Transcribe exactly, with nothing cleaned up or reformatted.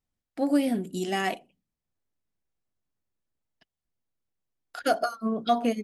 不会很依赖。可嗯，OK，